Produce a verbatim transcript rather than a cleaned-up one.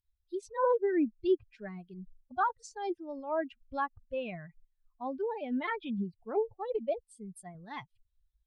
He's not a very big dragon, about the size of a large black bear, although I imagine he's grown quite a bit since I left.